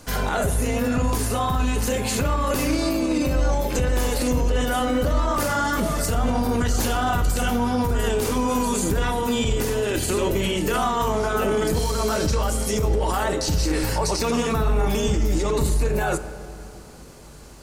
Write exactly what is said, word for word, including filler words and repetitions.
از این روزای تکراری موقع تو دلم دارم، تموم شب تموم روز نمونیه تو بیدارم. میبورم هر جا هستی و با هر کی که آشنای معمولی یا دوست نزد